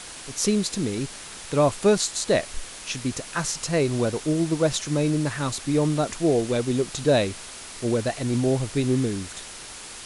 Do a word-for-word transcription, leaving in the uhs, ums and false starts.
It seems to me that our first step should be to ascertain whether all the rest remain in the house beyond that wall where we look today, or whether any more have been removed.